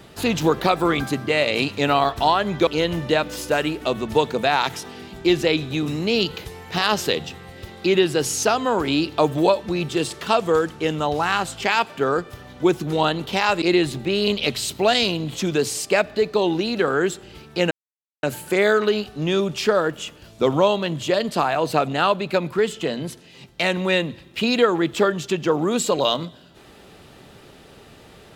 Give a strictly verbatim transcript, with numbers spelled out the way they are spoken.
The message we're covering today in our ongoing in-depth study of the book of Acts is a unique passage. It is a summary of what we just covered in the last chapter with one caveat. It is being explained to the skeptical leaders in a fairly new church. The Roman Gentiles have now become Christians, and when Peter returns to Jerusalem,